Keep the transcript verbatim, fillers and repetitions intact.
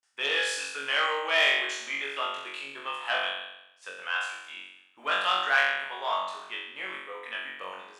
"This is the narrow way which leadeth unto the kingdom of heaven," said the Master Thief, who went on dragging him along till he had nearly broken every bone in his